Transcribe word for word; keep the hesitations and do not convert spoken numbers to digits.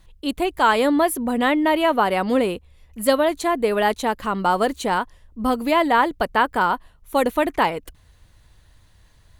इथे कायमच भणाणणाऱ्या वाऱ्यामुळे जवळच्या देवळाच्या खांबावरच्या भगव्या लाल पताका फडफडताहेत.